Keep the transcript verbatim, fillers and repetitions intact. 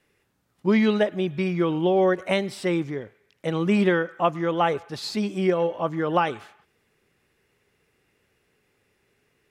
Will you let me be your Lord and Savior and leader of your life, the C E O of your life?